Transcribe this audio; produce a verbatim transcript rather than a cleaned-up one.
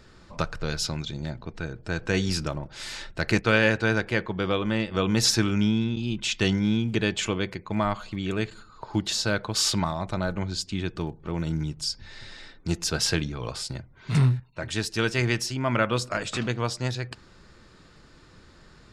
tak to je samozřejmě jako to je, to je, to je jízda. No. Tak je, to, je, to je taky jakoby velmi, velmi silný čtení, kde člověk jako má chvíli chuť se jako smát a najednou zjistí, že to opravdu není nic, nic veselýho vlastně. Hmm. Takže z těch věcí mám radost a ještě bych vlastně řekl,